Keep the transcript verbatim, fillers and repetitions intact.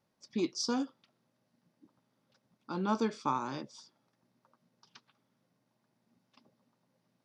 pizza, another five,